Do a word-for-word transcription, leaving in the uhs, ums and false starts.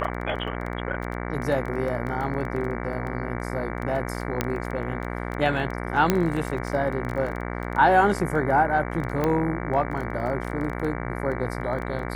That's what we expect. Exactly, yeah. No, I'm with you with that one. It's like, that's what we expect. And yeah, man, I'm just excited, but I honestly forgot I have to go walk my dogs really quick before it gets dark out.